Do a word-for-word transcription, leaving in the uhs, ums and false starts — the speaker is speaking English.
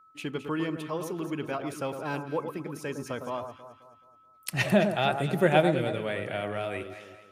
Pretium, tell us a little bit about yourself and what you think of the season so far. uh, thank you for having me, by the way, uh, Riley.